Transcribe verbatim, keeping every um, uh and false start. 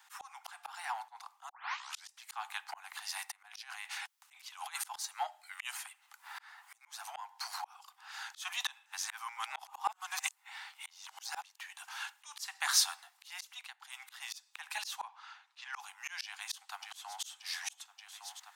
faut nous préparer à entendre un qui nous expliquera à quel point la crise a été mal gérée et qu'il aurait forcément mieux fait. Mais nous avons un pouvoir, celui de laisser vos mots ramener. Et ils ont l'habitude. Toutes ces personnes qui expliquent après une crise, quelle qu'elle soit, qu'ils l'auraient mieux gérée sont à mon sens justes.